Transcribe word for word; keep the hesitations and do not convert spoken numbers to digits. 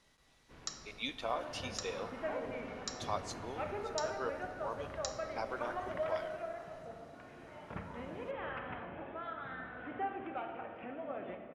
In Utah, Teasdale taught school and was a member of the Mormon Tabernacle Choir.